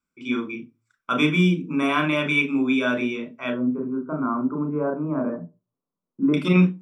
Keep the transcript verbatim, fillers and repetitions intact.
की होगी। अभी भी नया-नया भी एक मूवी आ रही है एवेंजर्स, उसका नाम तो मुझे याद नहीं आ रहा है। लेकिन